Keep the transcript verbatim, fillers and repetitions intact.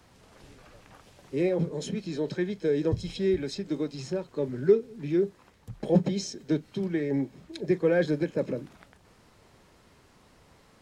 Et en, ensuite, ils ont très vite identifié le site de Gaudissart comme le lieu propice de tous les décollages de deltaplane.